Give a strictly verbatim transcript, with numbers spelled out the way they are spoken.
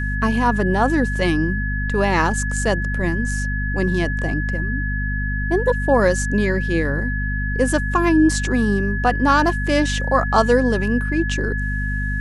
"I have another thing to ask," said the prince, when he had thanked him. "In the forest near here is a fine stream, but not a fish or other living creature.